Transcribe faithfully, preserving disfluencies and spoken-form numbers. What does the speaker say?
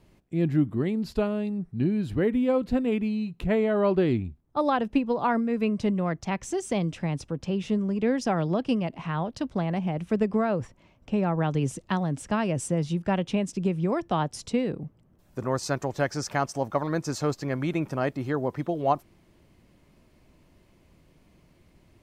Andrew Greenstein, News Radio ten eighty K R L D. A lot of people are moving to North Texas, and transportation leaders are looking at how to plan ahead for the growth. K R L D's Alan Skaya says you've got a chance to give your thoughts, too. The North Central Texas Council of Governments is hosting a meeting tonight to hear what people want